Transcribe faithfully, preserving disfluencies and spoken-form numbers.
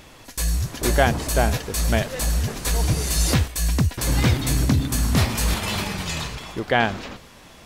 You can't stand the smell. You can't.